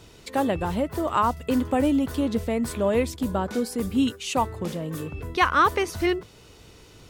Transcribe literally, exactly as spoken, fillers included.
का लगा है तो आप इन पढ़े लिखे डिफेंस लॉयर्स की बातों से भी शॉक हो जाएंगे। क्या आप इस फिल्म